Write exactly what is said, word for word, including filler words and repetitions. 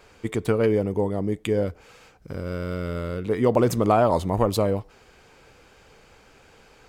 Mycket teorigenomgångar, mycket eh, jobbar lite med lärare som man själv säger.